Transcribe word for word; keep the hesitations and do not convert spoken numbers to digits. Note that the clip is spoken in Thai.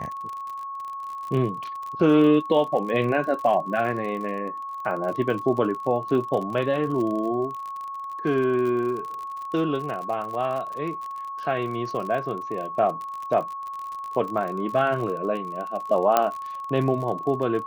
อืมคือตัวผมเองน่าจะตอบได้ในในฐานะที่เป็นผู้บริโภคคือผมไม่ได้รู้ คือตื้นลึกหนาบางว่า เอ้ยใครมีส่วนได้ส่วนเสียกับกับกฎหมายนี้บ้างหรืออะไรอย่างเงี้ยครับ แต่ว่าในมุมของผู้บริ